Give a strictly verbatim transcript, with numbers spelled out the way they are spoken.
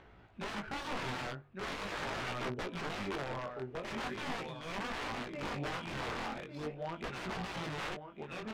No matter who you are, no matter what you are, or what you are, what you are, we'll want you to know, whatever